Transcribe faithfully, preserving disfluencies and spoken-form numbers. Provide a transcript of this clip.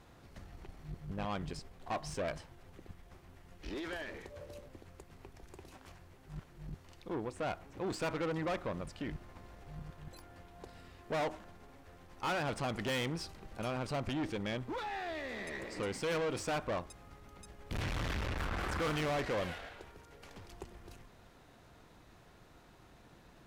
Now I'm just upset. J'y vais. Oh, what's that? Oh, Sapper got a new icon. That's cute. Well, I don't have time for games, and I don't have time for you, Thin Man. So say hello to Sapper. It's got a new icon.